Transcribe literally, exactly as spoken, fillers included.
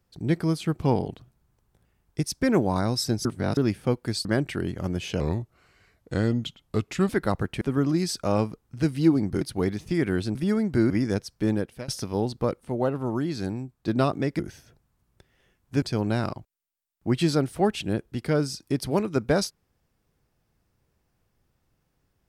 Nicholas Rapold. It's been a while since a really focused documentary on the show, and a terrific opportunity, the release of The Viewing Booth, its way to theaters, and Viewing Booth that's been at festivals, but for whatever reason, did not make a booth. The till now. Which is unfortunate, because it's one of the best